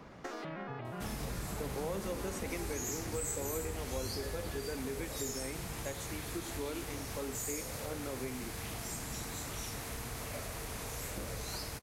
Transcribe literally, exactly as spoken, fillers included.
The walls of the second bedroom were covered in a wallpaper with a livid design that seemed to swirl and pulsate unnervingly.